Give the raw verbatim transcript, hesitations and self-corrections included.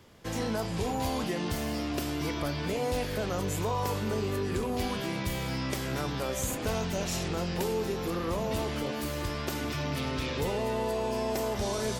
Будем, не помеха нам злобные люди, нам достаточно будет уроков. О, мой